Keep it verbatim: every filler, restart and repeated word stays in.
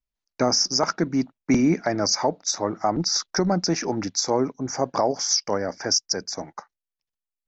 Das Sachgebiet B eines Hauptzollamts kümmert sich um die Zoll- und Verbrauchssteuerfestsetzung.